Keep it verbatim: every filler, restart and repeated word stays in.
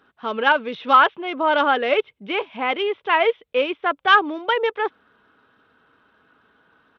हमरा विश्वास नहि भऽ रहल अछि जे हैरी स्टाइल्स एहि सप्ताह मुंबईमे प्रस्तुत